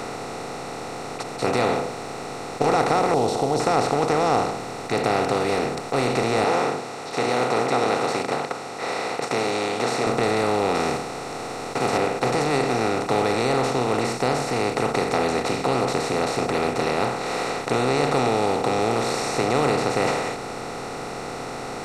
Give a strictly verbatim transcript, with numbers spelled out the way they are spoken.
Santiago. Hola Carlos, ¿cómo estás? ¿Cómo te va? ¿Qué tal? ¿Todo bien? Oye, quería, quería comentar una cosita. Es que yo siempre veo, no sé, antes como veía a los futbolistas, eh, creo que tal vez de chico, no sé si era simplemente la edad, pero veía como, como unos señores, o sea,